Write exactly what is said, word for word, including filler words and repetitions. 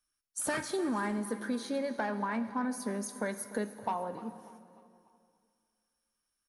Sartine wine is appreciated by wine connoisseurs for its good quality.